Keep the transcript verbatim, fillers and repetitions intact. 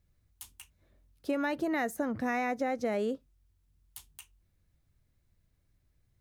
Ke ma kina son kaya jajaye?